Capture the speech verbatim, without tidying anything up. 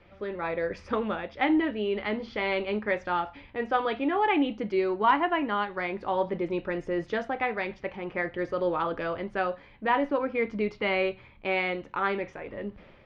Flynn Rider so much, and Naveen, and Shang, and Kristoff, and so I'm like, you know what I need to do? Why have I not ranked all of the Disney princes just like I ranked the Ken characters a little while ago? And so that is what we're here to do today, and I'm excited.